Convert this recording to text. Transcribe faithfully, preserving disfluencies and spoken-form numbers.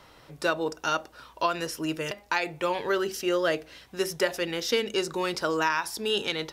doubled up on this leave-in. I don't really feel like this definition is going to last me an entire